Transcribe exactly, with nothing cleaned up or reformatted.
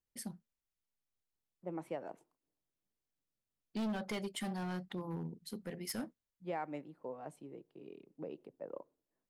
Eso. Demasiadas. ¿Y no te ha dicho nada tu supervisor? Ya me dijo así de que, güey, qué pedo.